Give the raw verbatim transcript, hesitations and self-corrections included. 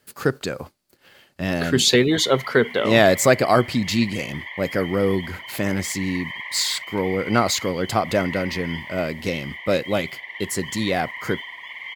Crypto. And Crusaders of Crypto. Yeah, it's like an R P G game, like a rogue fantasy scroller, not scroller, top-down dungeon uh, game, but like it's a D app crypt,